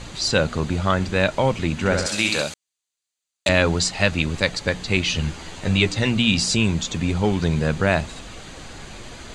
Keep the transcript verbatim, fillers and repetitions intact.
circle behind their oddly dressed leader. The air was heavy with expectation, and the attendees seemed to be holding their breath.